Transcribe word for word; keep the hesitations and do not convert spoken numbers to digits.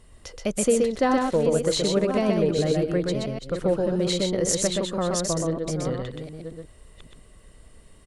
It seemed doubtful whether she would again meet Lady Bridget before her mission as special correspondent ended.